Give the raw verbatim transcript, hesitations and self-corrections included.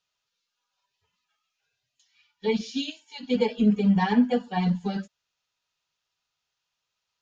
Regie führte der Intendant der Freien Volksrepublik